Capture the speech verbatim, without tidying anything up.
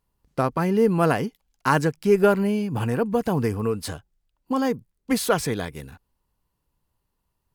तपाईँले मलाई आज के गर्ने भनेर बताउँदै हुनुहुन्छ, मलाई विश्वासै लागेन।